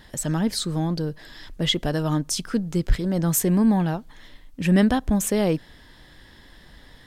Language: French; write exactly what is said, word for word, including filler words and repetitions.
Ça m'arrive souvent de, bah, je sais pas, d'avoir un petit coup de déprime, et dans ces moments-là, je vais même pas penser à